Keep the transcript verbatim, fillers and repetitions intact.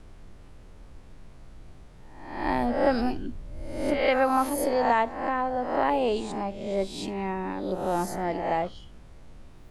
Teve uma facilidade por causa da tua ex, né? Que já tinha dupla nacionalidade.